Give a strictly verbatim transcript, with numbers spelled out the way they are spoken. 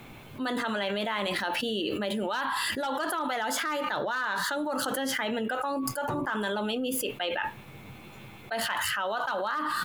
มันทำอะไรไม่ได้นะคะพี่หมายถึงว่าเราก็จองไปแล้วใช่แต่ว่าข้างบนเขาจะใช้มันก็ต้องก็ต้องตามนั้นเราไม่มีสิทธิ์ไปแบบไปขัดเขาว่าแต่ว่า